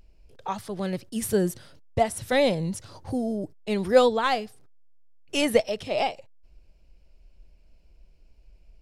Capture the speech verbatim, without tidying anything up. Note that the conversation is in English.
off of one of Issa's best friends who in real life is an A K A.